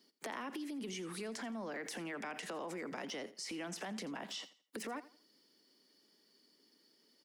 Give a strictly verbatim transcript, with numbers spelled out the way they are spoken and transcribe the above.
The app even gives you real-time alerts when you're about to go over your budget so you don't spend too much. With Rocket